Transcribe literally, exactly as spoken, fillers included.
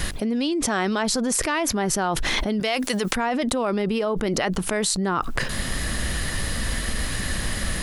In the meantime, I shall disguise myself and beg that the private door may be opened at the first knock."